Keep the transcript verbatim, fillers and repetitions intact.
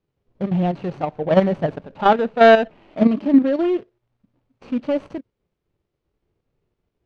enhance your self-awareness as a photographer, and it can really teach us to